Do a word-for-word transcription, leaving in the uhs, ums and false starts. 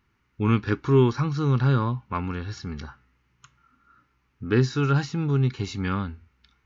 오늘 백 퍼센트 상승을 하여 마무리를 했습니다. 매수를 하신 분이 계시면